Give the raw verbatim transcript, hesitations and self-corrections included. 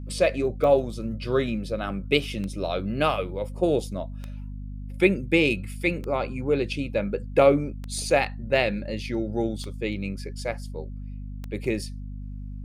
set your goals and dreams and ambitions low. No, of course not. Think big, think like you will achieve them, but don't set them as your rules for feeling successful, because